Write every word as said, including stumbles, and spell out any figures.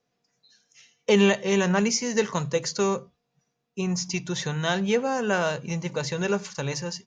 El análisis del contexto institucional lleva a la identificación de las fortalezas